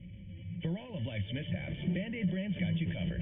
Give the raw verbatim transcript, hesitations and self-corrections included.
For all of life's mishaps, Band-Aid Brand's got you covered.